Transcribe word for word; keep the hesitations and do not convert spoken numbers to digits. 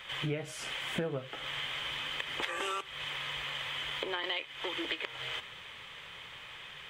Yes, Philip. nine eight wouldn't be good.